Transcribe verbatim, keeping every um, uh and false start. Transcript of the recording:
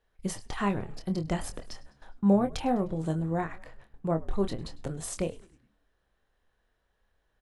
is a tyrant and a despot, more terrible than the rack, more potent than the stake.